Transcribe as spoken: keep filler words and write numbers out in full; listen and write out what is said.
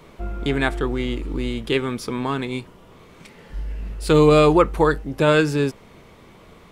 even after we, we gave him some money. So uh, what Pork does is